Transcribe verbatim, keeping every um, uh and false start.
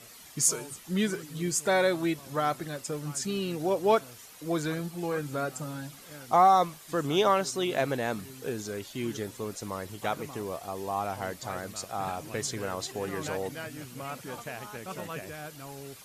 You so, music. You started with rapping at seventeen. What what was your influence that time? Um, for me, honestly, Eminem is a huge influence of mine. He got me through a, a lot of hard times. Uh, basically, when I was four years old. Nothing like that. No.